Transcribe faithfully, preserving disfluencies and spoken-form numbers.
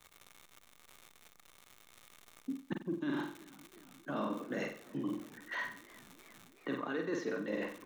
あれ、うん、でもあれですよね。